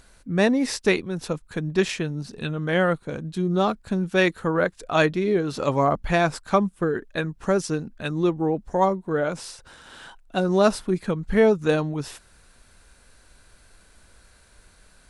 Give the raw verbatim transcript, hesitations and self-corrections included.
Many statements of conditions in America do not convey correct ideas of our past comfort and present and liberal progress unless we compare them with